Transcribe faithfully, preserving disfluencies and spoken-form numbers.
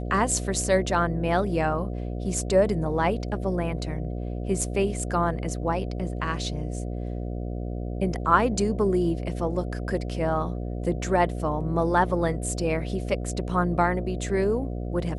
As for Sir John Malyoe, he stood in the light of a lantern, his face gone as white as ashes. And I do believe if a look could kill, the dreadful, malevolent stare he fixed upon Barnaby True would have